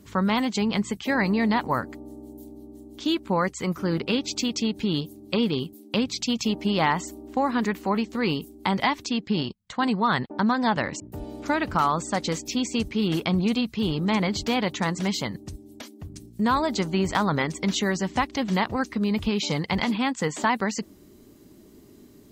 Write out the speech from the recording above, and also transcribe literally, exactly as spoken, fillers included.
for managing and securing your network. Key ports include H T T P eighty, H T T P S four forty-three, and F T P twenty-one, among others. Protocols such as T C P and U D P manage data transmission. Knowledge of these elements ensures effective network communication and enhances cybersecurity.